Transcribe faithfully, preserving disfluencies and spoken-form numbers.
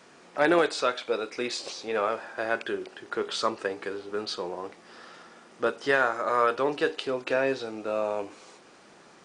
I know it sucks, but at least, you know, I, I had to, to cook something because it's been so long. But yeah, uh, don't get killed, guys, and uh,